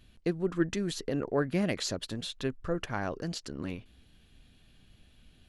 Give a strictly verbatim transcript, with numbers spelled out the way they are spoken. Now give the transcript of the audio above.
It would reduce an organic substance to protyle instantly.